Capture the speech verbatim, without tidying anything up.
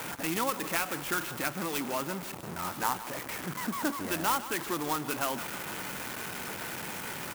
And you know what the Catholic Church definitely wasn't? Gnostic. The Gnostics were the ones that held